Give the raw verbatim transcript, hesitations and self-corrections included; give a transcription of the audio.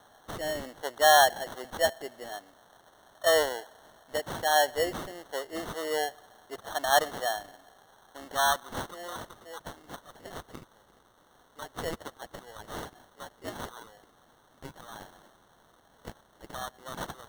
showing to God has rejected them. Oh, that salvation for Israel is come out of them. When God restores the fortunes of his people, like Jacob had done, like Israel, because the God blessed us.